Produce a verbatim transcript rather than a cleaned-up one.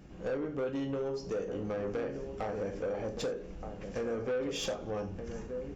Everybody knows that in my bag I have a hatchet, and a very sharp one.